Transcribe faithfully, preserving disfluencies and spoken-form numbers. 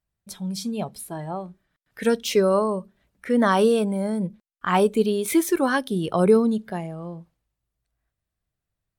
정신이 없어요. 그렇죠. 그 나이에는 아이들이 스스로 하기 어려우니까요.